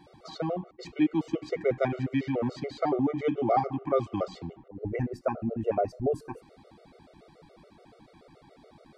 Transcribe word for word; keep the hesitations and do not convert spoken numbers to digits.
explica o subsecretário de Vigilância em Saúde, Eduardo Prosdóximo. O governo do Estado de Minas Gerais busca